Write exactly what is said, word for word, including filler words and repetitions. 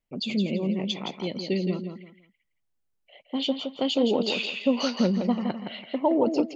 就是没有奶茶店，所以呢，但是但是我就是又很懒，然后我就